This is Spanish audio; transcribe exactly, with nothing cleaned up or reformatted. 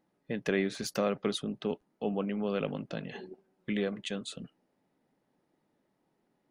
Entre ellos estaba el presunto homónimo de la montaña, William Johnson.